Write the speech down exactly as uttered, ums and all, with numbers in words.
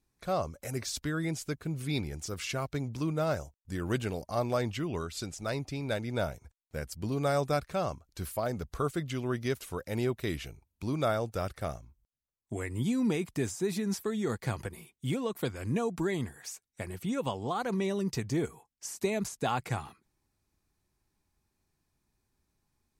Come and experience the convenience of shopping Blue Nile, the original online jeweler since nineteen ninety-nine. That's Blue Nile dot com to find the perfect jewelry gift for any occasion. Blue Nile dot com. When you make decisions for your company, you look for the no-brainers. And if you have a lot of mailing to do, Stamps dot com